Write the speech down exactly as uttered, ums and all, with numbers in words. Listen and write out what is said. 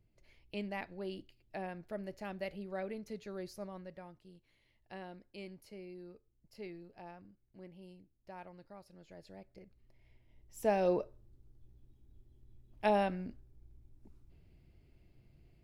in that week, um, from the time that he rode into Jerusalem on the donkey, um, into to um, when he died on the cross and was resurrected. So, um,